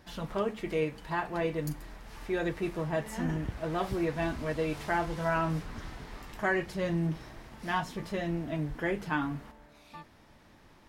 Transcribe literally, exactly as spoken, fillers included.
National Poetry Day, Pat White and a few other people had yeah. some a lovely event where they traveled around Carterton, Masterton, and Greytown.